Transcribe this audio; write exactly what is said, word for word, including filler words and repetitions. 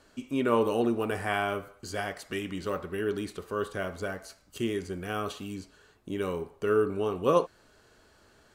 you know, the only one to have Zach's babies, or at the very least, the first to have Zach's kids. And now she's, you know, third one. Well,